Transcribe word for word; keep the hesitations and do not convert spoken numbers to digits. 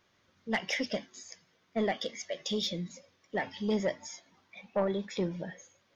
like crickets, and like expectations, like lizards and polycluvers.